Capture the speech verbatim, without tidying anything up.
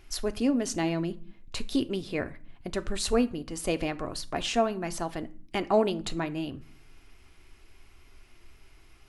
It's with you, Miss Naomi, to keep me here and to persuade me to save Ambrose by showing myself and, and owning to my name.